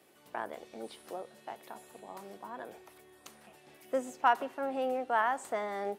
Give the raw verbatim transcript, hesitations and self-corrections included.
about an inch float effect off the wall on the bottom. This is Poppy from Hang Your Glass, and